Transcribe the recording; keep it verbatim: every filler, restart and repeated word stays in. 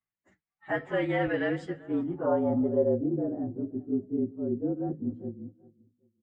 حتی اگر به روش فعلی به آینده برویم، در اهداف توسعه پایدار رد می‌شویم.